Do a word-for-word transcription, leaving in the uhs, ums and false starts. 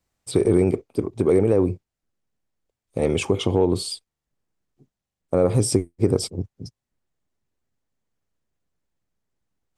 الرنجة بتبقى بتبقى جميلة أوي، يعني مش وحشة خالص. أنا بحس كده ساعات.